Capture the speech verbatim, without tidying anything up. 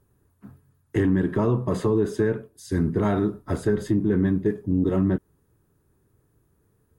El mercado pasó de ser central a ser simplemente un gran mercado.